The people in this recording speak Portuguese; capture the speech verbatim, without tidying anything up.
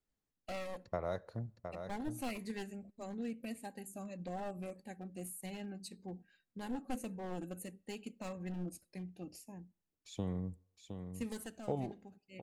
Caraca, É bom caraca. sair de vez em quando e prestar atenção ao redor, ver o que tá acontecendo. Tipo, não é uma coisa boa você ter que estar ouvindo música o tempo todo, sabe? Sim, sim. Se você tá ouvindo Ô, porque